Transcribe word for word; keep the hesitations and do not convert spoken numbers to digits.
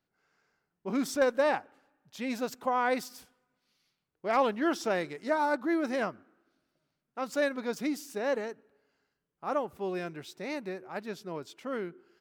Well, who said that? Jesus Christ? Well, Alan, you're saying it. Yeah, I agree with him. I'm saying it because he said it. I don't fully understand it. I just know it's true.